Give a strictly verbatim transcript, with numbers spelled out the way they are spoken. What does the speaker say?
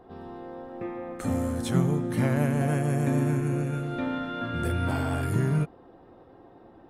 부족한 내 마음